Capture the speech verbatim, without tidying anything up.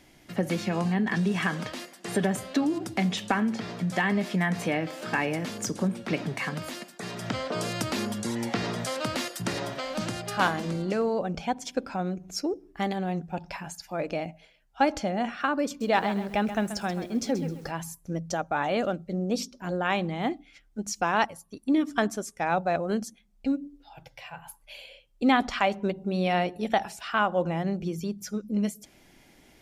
Versicherungen an die Hand, sodass du entspannt in deine finanziell freie Zukunft blicken kannst. Hallo und herzlich willkommen zu einer neuen Podcast-Folge. Heute habe ich wieder einen ganz, ganz tollen Interviewgast mit dabei und bin nicht alleine. Und zwar ist die Ina Franziska bei uns im Podcast. Ina teilt mit mir ihre Erfahrungen, wie sie zum Investieren